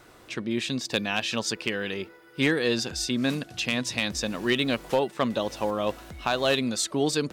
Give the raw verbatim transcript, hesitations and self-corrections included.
Contributions to national security. Here is Seaman Chance Hansen reading a quote from Del Toro, highlighting the school's importance